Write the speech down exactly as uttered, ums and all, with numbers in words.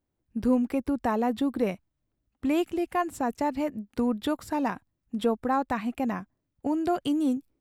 ᱫᱷᱩᱢᱠᱮᱛᱩ ᱛᱟᱞᱟᱡᱩᱜᱽ ᱨᱮ ᱯᱞᱮᱜᱽ ᱞᱮᱠᱟᱱ ᱥᱟᱪᱟᱨᱦᱮᱫ ᱫᱩᱨᱡᱳᱜᱽ ᱥᱟᱞᱟᱜ ᱡᱚᱯᱲᱟᱣ ᱛᱟᱦᱮᱸ ᱠᱟᱱᱟ ᱩᱱᱫᱚ ᱤᱧᱤᱧ